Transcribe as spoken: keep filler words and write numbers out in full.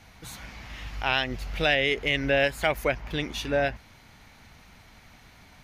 and play in the South West Peninsula